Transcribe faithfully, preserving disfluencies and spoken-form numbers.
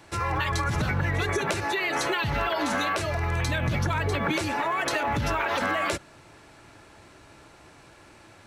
Like look at the jam snot nose, nigga. Never tried to be hard, never tried to play.